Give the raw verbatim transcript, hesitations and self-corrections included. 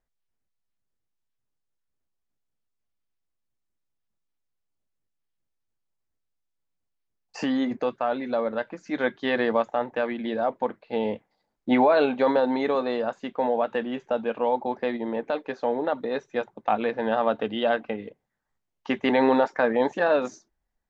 Sí, total, y la verdad que sí requiere bastante habilidad porque igual yo me admiro de así como bateristas de rock o heavy metal que son unas bestias totales en esa batería que, que tienen unas cadencias